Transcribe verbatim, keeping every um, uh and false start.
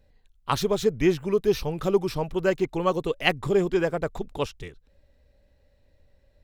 আশেপাশের দেশগুলোতে সংখ্যালঘু সম্প্রদায়কে ক্রমাগত একঘরে হতে দেখাটা খুব কষ্টের।